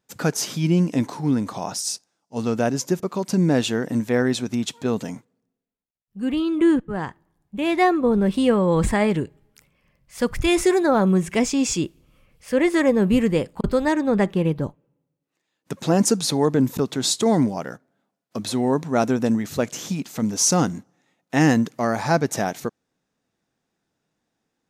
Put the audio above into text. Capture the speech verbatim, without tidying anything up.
cuts heating and cooling costs, although that is difficult to measure and varies with each building. グリーンルーフは冷暖房の費用を抑える。測定するのは難しいし、それぞれのビルで異なるのだけれど。The plants absorb and filter stormwater, absorb rather than reflect heat from the sun, and are a habitat for